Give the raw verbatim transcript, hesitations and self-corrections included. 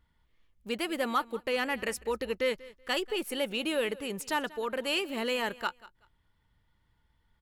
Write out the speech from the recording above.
விதவிதமா குட்டையான டிரஸ் போட்டுக்கிட்டு கைபேசில வீடியோ எடுத்து இன்ஸ்டால போடுறதே வேலையா இருக்கா?